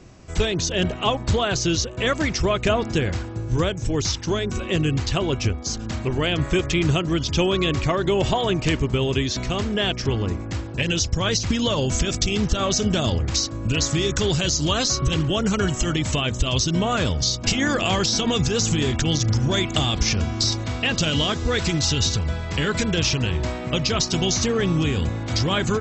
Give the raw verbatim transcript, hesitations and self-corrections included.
thinks and outclasses every truck out there. Bred for strength and intelligence, the Ram fifteen hundred's towing and cargo hauling capabilities come naturally and is priced below fifteen thousand dollars. This vehicle has less than one hundred thirty-five thousand miles. Here are some of this vehicle's great options: anti-lock braking system, air conditioning, adjustable steering wheel, driver